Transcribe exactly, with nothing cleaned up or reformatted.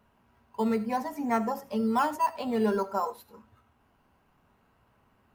Cometió asesinatos en masa en el Holocausto.